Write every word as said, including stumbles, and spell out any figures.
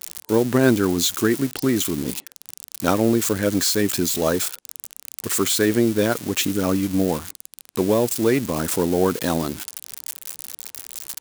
Earl Brander was greatly pleased with me, not only for having saved his life, but for saving that which he valued more, the wealth laid by for Lord Allen.